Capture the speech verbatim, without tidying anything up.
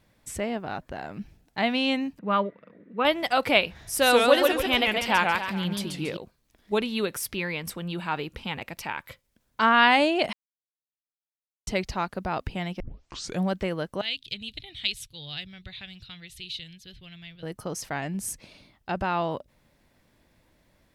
say about them? I mean, well, when okay, so, so what does what a panic, panic attack, attack mean to you? you? What do you experience when you have a panic attack? I TikTok about panic attacks and what they look like, and even in high school, I remember having conversations with one of my really close friends about